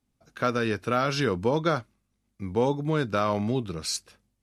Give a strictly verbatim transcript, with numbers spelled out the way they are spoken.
kada je tražio Boga, Bog mu je dao mudrost.